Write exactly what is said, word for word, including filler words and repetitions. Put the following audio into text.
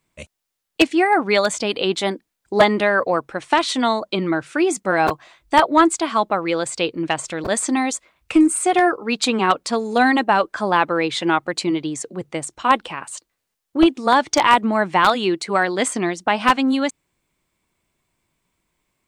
If you're a real estate agent, lender, or professional in Murfreesboro that wants to help our real estate investor listeners, consider reaching out to learn about collaboration opportunities with this podcast. We'd love to add more value to our listeners by having you